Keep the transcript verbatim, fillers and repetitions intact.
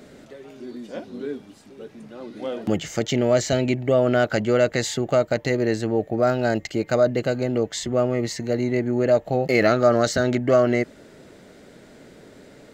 Mu kifo kino wasangiddwawo n'akajoola k'essuuka akateeberezebwa okubanga nti ke kabadde kagenda okusibwamu ebisigaliro ebiwerako era nga wano wasangiddwawo ne